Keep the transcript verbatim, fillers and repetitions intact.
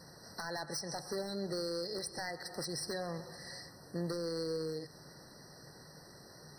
a la presentación de esta exposición de